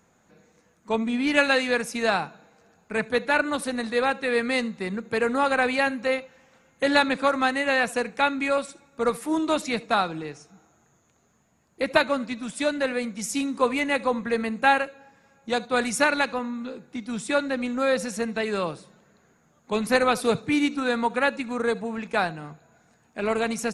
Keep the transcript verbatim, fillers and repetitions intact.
Convivir a la diversidad, respetarnos en el debate vehemente, pero no agraviante, es la mejor manera de hacer cambios profundos y estables. Esta Constitución del veinticinco viene a complementar y actualizar la Constitución de mil novecientos sesenta y dos. Conserva su espíritu democrático y republicano. La organización